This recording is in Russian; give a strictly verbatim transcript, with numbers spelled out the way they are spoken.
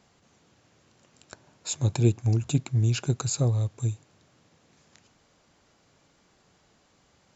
смотреть мультик мишка косолапый